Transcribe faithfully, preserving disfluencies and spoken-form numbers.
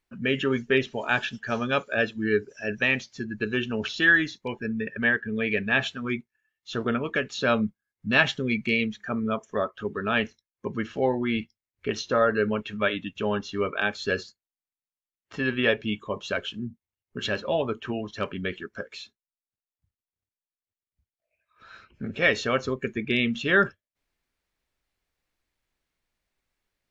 Major League Baseball action coming up as we have advanced to the divisional series, both in the American League and National League. So we're going to look at some National League games coming up for October ninth. But before we get started, I want to invite you to join so you have access to the V I P Club section, which has all the tools to help you make your picks. Okay, so let's look at the games here.